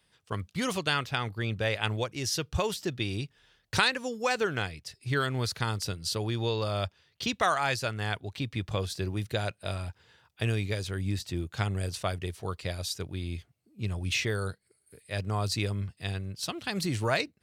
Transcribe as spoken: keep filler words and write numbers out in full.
from beautiful downtown Green Bay on what is supposed to be kind of a weather night here in Wisconsin. So we will uh, keep our eyes on that. We'll keep you posted. We've got, uh, I know you guys are used to Conrad's five-day forecast that we, you know, we share ad nauseum, and sometimes he's right,